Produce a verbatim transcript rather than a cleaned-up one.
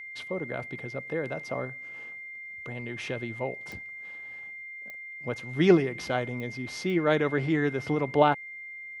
photograph, because up there, that's our brand new Chevy Volt. What's really exciting is you see right over here this little black